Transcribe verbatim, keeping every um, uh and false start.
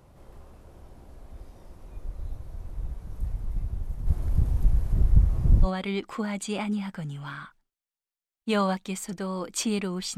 여호와를 구하지 아니하거니와 여호와께서도 지혜로우신